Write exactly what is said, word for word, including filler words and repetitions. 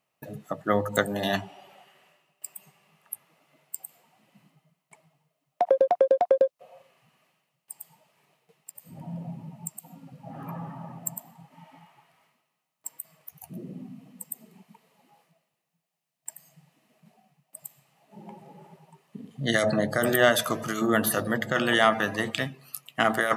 Upload करनी है। ये आपने कर लिया, इसको प्रीव्यू एंड सबमिट कर ले। यहाँ पे देख लें, यहाँ पे आप